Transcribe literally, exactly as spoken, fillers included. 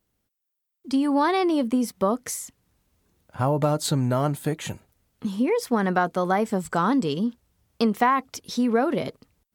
Do you want any of these books? How about some nonfiction? Here's one about the life of Gandhi. In fact, he wrote it.